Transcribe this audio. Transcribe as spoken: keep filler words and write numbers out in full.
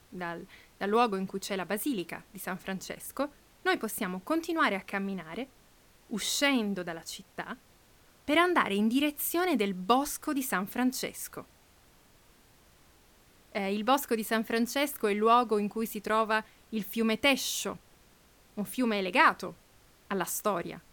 dal, dal luogo in cui c'è la Basilica di San Francesco, noi possiamo continuare a camminare, uscendo dalla città, per andare in direzione del Bosco di San Francesco. Eh, il Bosco di San Francesco è il luogo in cui si trova il fiume Tescio, un fiume legato alla storia